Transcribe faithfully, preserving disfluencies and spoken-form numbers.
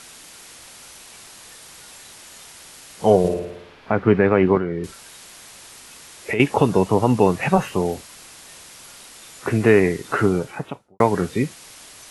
어. 아, 그 내가 이거를 베이컨 넣어서 한번 해봤어. 근데 그 살짝 뭐라 그러지?